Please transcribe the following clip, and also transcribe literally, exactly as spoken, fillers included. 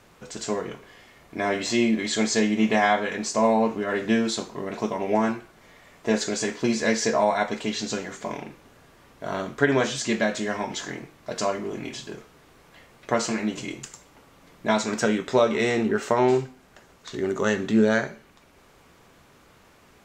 a tutorial. Now you see it's going to say you need to have it installed. We already do, so we're going to click on one. Then it's going to say please exit all applications on your phone. Um, pretty much just get back to your home screen. That's all you really need to do. Press on any key. Now it's going to tell you to plug in your phone, so you're going to go ahead and do that.